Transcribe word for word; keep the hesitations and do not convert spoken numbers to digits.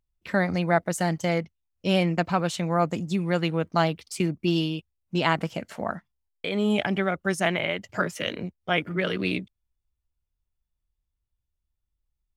currently represented in the publishing world that you really would like to be the advocate for? Any underrepresented person, like really we